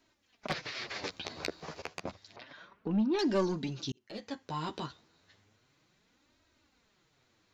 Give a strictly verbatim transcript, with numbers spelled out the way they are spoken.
У меня, голубенький, это папа.